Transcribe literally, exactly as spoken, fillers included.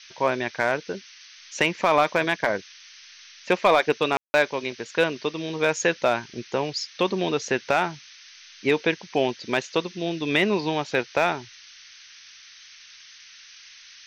qual é a minha carta, sem falar qual é a minha carta. Se eu falar que eu tô na praia com alguém pescando, todo mundo vai acertar. Então, se todo mundo acertar, eu perco ponto. Mas se todo mundo menos um acertar,